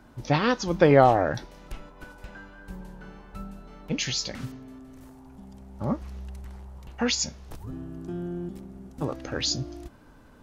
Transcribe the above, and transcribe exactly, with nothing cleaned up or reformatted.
That's what they are. Interesting. Huh? Person. Hello, person.